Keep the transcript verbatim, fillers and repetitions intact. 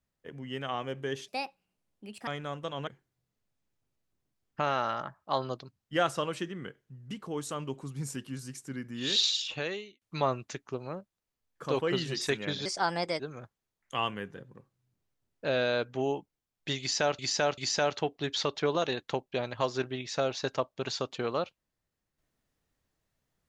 E, bu yeni A M beş İşte güç kaynağından ana... Ha, anladım. Ya sana şey diyeyim mi? Bir koysan dokuz bin sekiz yüz X üç D'yi Şey mantıklı mı? kafayı yiyeceksin yani. dokuz bin sekiz yüz A M D değil mi? A M D bro. Ee, bu bilgisayar bilgisayar bilgisayar toplayıp satıyorlar ya, top yani hazır bilgisayar setup'ları satıyorlar.